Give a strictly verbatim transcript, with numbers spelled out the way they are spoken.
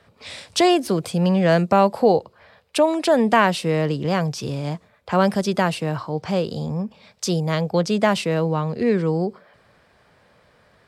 这一组提名人包括中正大学李亮杰、台湾科技大学侯佩莹、济南国际大学王玉如。